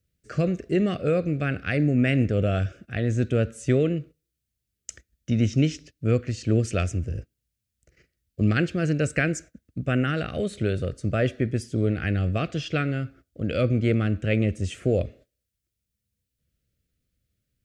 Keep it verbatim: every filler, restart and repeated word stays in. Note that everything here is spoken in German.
kommt immer irgendwann ein Moment oder eine Situation, die dich nicht wirklich loslassen will. Und manchmal sind das ganz banale Auslöser. Zum Beispiel bist du in einer Warteschlange und irgendjemand drängelt sich vor.